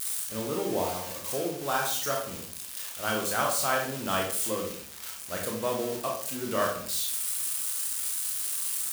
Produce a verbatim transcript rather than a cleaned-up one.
In a little while, a cold blast struck me, and I was outside in the night floating, like a bubble up through the darkness.